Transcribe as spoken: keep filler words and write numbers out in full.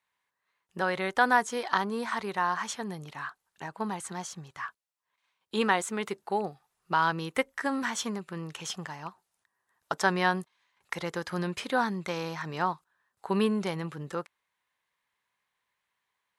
너희를 떠나지 아니하리라 하셨느니라 라고 말씀하십니다. 이 말씀을 듣고 마음이 뜨끔하시는 분 계신가요? 어쩌면 그래도 돈은 필요한데 하며 고민되는 분도